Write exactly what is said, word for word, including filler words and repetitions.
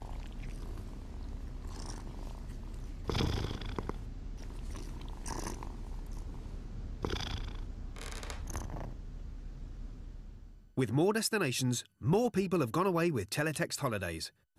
With more destinations, more people have gone away with Teletext Holidays.